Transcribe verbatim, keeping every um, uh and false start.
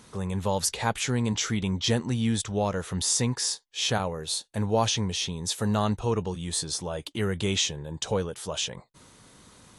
Recycling involves capturing and treating gently used water from sinks, showers, and washing machines for non-potable uses like irrigation and toilet flushing.